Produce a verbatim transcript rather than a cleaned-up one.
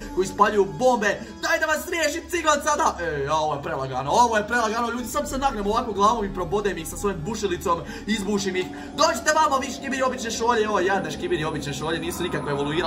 koji spaljuju bombe. Daj da vas riješim cigon sada. E, ja, ovo je prelagano, ovo je prelagano, ljudi, sam se nagnem ovako glavom i probodem ih sa svojim bušilicom, izbušim ih. Dođite vamo vi škibiri obične šolje, ovo jadne škibiri obične šolje, nisu nikako evoluirali.